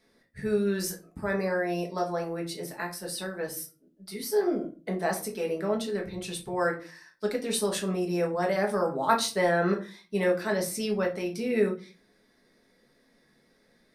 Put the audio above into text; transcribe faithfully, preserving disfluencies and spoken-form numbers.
whose primary love language is acts of service, do some investigating, go into their Pinterest board, look at their social media, whatever, watch them, you know, kinda see what they do.